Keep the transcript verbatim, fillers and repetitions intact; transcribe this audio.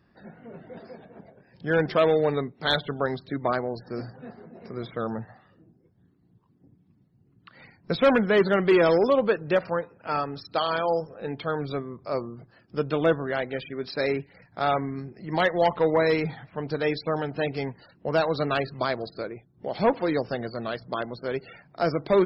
You're in trouble when the pastor brings two Bibles to, to the sermon. The sermon today is going to be a little bit different um, style in terms of, of the delivery, I guess you would say. Um, you might walk away from today's sermon thinking, well, that was a nice Bible study. Well, hopefully you'll think it's a nice Bible study, as opposed